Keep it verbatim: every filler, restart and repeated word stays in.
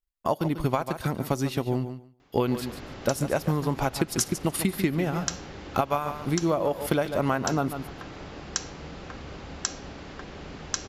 auch in die private Krankenversicherung. Und das sind erstmal nur so ein paar Tipps. Es gibt noch viel, viel mehr. Aber wie du auch vielleicht an meinen anderen